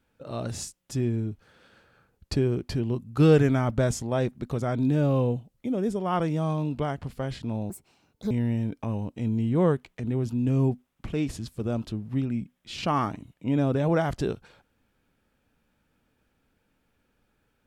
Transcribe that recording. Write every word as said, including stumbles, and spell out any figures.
us to to to look good in our best life, because I know, you know, there's a lot of young black professionals here in uh, in New York, and there was no places for them to really shine. You know, they would have to